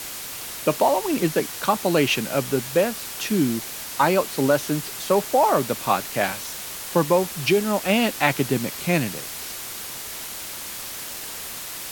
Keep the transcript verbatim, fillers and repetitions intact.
The following is a compilation of the best two I E L T S lessons so far of the podcast for both general and academic candidates.